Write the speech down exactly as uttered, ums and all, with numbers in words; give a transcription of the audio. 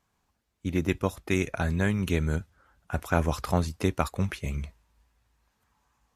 Il est déporté à Neuengamme après avoir transité par Compiègne.